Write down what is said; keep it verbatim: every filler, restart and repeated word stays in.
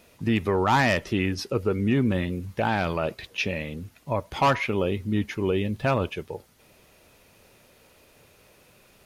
The varieties of the Muming dialect chain are partially mutually intelligible.